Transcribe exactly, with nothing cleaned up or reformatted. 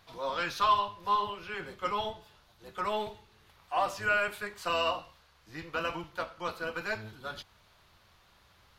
Boire et sans manger les colons, les colons, ah si la fait que ça, zimbalabou tap moi c'est la vedette.